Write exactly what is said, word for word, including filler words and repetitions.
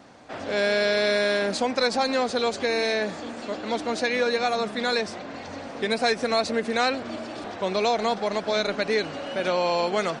Eh, son tres años en los que hemos conseguido llegar a dos finales y en esta edición a la semifinal, con dolor, ¿no?, por no poder repetir, pero bueno.